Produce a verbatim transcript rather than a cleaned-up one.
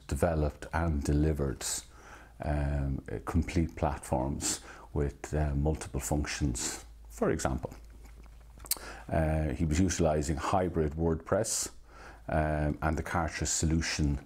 developed and delivered um, complete platforms with uh, multiple functions. For example, uh, he was utilising hybrid WordPress um, and the Kartra solution